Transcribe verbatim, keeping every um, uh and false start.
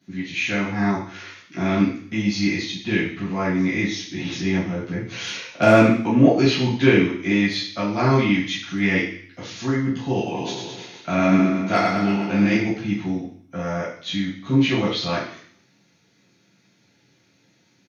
for you to show how um, easy it is to do, providing it is easy, I'm hoping. Um, and what this will do is allow you to create a free report um, that will enable people uh, to come to your website,